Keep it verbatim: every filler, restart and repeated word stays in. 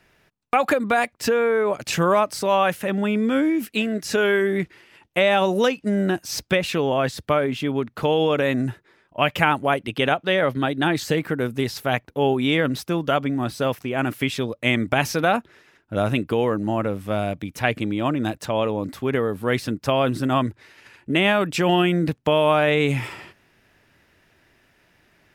Welcome back to Trot's Life, and we move into our Leeton special, I suppose you would call it, and I can't wait to get up there. I've made no secret of this fact all year. I'm still dubbing myself the unofficial ambassador. I think Goran might have uh, be taking me on in that title on Twitter of recent times, and I'm now joined by